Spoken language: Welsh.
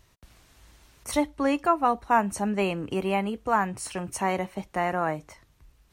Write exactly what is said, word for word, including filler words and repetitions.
Treblu gofal plant am ddim i rieni plant rhwng tair a phedair oed.